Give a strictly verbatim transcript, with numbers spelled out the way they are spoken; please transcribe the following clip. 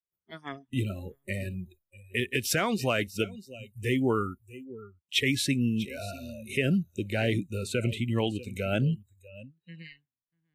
Mm-hmm. You know, and it, it sounds it like the sounds like they were they were chasing, chasing uh, him, the guy, the seventeen-year-old with the gun. Mm-hmm.